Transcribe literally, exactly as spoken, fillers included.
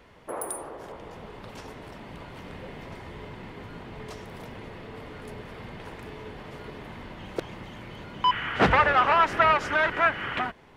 Spotted a hostile sniper.